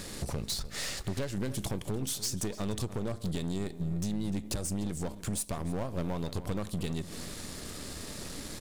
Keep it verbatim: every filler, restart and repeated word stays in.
compte. Donc là, je veux bien que tu te rendes compte, c'était un entrepreneur qui gagnait dix mille, quinze mille, voire plus par mois, vraiment un entrepreneur qui gagnait